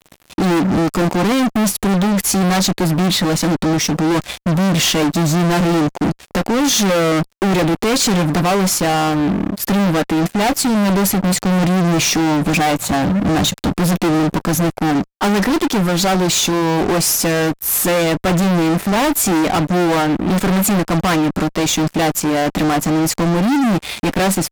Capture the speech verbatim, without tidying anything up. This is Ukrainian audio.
і конкурентність продукції начебто збільшилася, тому що було більше її на ринку. Також уряду Тетчера вдавалося стримувати інфляцію на досить низькому рівні, що вважається начебто позитивним показником. Але критики вважали, що ось це падіння інфляції або інформаційна кампанія про те, що інфляція тримається на низькому рівні, якраз і